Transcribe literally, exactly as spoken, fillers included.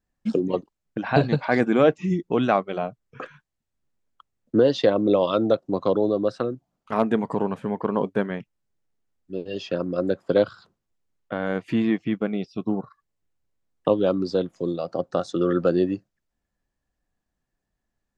في المطبخ. الحقني بحاجة دلوقتي قول لي اعملها. ماشي يا عم، لو عندك مكرونة مثلا. عندي مكرونة، في مكرونة قدامي اهي. ماشي يا عم، عندك فراخ. آه في في بني صدور. طب يا عم زي الفل، هتقطع صدور البانيه دي.